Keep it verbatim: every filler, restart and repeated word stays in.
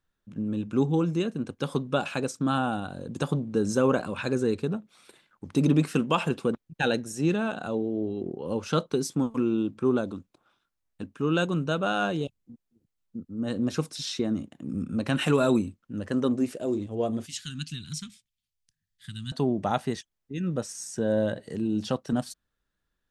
من البلو هول ديت انت بتاخد بقى حاجه اسمها، بتاخد زورق او حاجه زي كده، وبتجري بيك في البحر توديك على جزيره او او شط اسمه البلو لاجون. البلو لاجون ده بقى يعني ما ما شفتش يعني، مكان حلو قوي، المكان ده نظيف قوي، هو ما فيش خدمات للاسف، خدماته بعافيه شويتين بس، آه، الشط نفسه